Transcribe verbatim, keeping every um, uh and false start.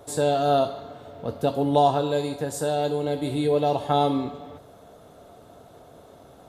واتقوا الله الذي تساءلون به والأرحام